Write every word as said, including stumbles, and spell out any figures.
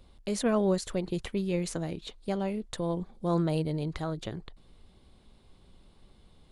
Israel was twenty-three years of age, yellow, tall, well-made and intelligent.